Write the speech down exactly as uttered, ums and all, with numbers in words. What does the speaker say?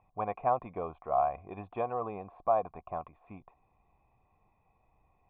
When a county goes dry, it is generally in spite of the county seat.